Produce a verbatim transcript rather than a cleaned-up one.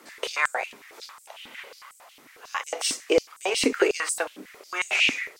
carry. It's, it basically is the wish